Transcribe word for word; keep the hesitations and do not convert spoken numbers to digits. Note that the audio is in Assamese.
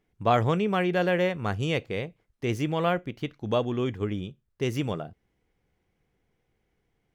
বাঢ়নি মাৰিডালেৰে মাহীয়েকে তেজীমলাৰ পিঠিত কোবাবলৈ ধৰি তেজীমলা